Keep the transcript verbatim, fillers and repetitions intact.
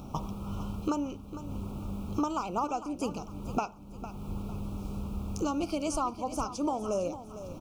มันมันมันหลายรอบแล้วจริงๆอ่ะแบบเราไม่เคยได้ซ้อมครบสามชั่วโมงเลยอ่ะ